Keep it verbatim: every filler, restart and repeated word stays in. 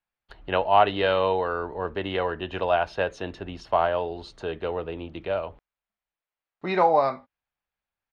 you know, audio or, or video or digital assets into these files to go where they need to go. Well, you know, um,